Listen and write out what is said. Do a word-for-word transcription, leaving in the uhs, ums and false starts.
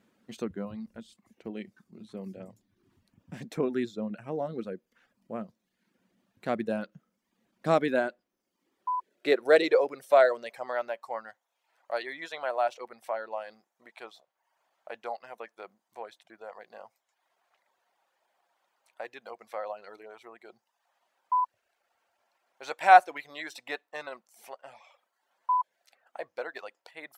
You're still going? I just totally zoned out. I totally zoned out. How long was I? Wow. Copy that. Copy that. Get ready to open fire when they come around that corner. Alright, you're using my last open fire line because I don't have like the voice to do that right now. I did an open fire line earlier. That was really good. There's a path that we can use to get in and... Fl- oh. I better get like paid